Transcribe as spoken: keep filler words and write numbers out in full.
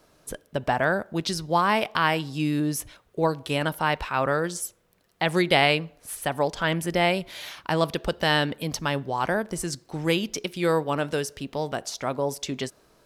the better, which is why I use Organifi powders every day, several times a day. I love to put them into my water. This is great if you're one of those people that struggles to just